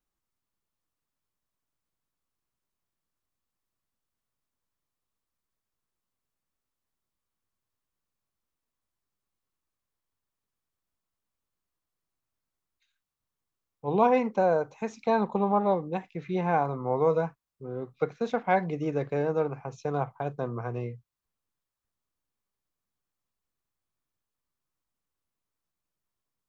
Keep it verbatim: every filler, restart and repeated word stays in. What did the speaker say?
والله انت تحس كده ان كل مرة بنحكي فيها عن الموضوع ده بكتشف حاجات جديدة كده نقدر نحسنها في حياتنا المهنية.